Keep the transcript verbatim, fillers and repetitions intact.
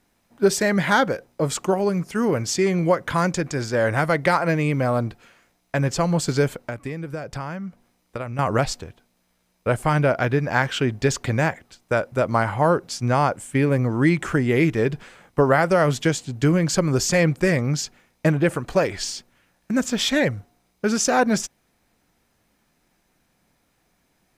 the same habit of scrolling through and seeing what content is there and have I gotten an email, and and it's almost as if at the end of that time that I'm not rested, that I find out I didn't actually disconnect, that that my heart's not feeling recreated, but rather I was just doing some of the same things in a different place. And that's a shame. There's a sadness.